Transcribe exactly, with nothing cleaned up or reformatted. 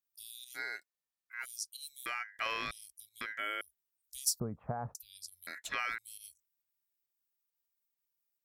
basically chastising me, telling me